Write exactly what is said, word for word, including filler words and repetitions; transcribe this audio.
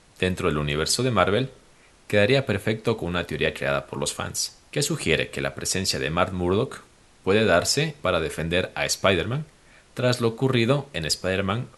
dentro del universo de Marvel, quedaría perfecto con una teoría creada por los fans, que sugiere que la presencia de Matt Murdock puede darse para defender a Spider-Man tras lo ocurrido en Spider-Man